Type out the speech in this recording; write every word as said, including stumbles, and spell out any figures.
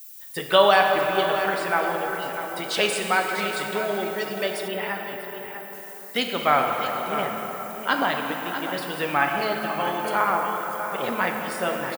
to go after being the person I want to be, to chasing my dreams, to doing what really makes me happy. Think about it. Damn, I might have been thinking this was in my head the whole time, but it might be something